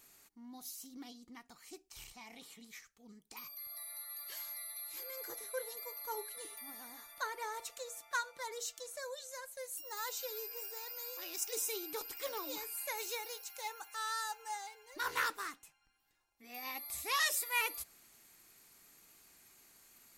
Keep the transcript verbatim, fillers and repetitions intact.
Musíme jít na to chytře, rychlý špunte. Jemenko, Tehurvinko, koukni. Padáčky z pampelišky se už zase snášejí k zemi. A jestli se jí dotknou? Je sežeričkem, amen. Mám nápad. Větře svět.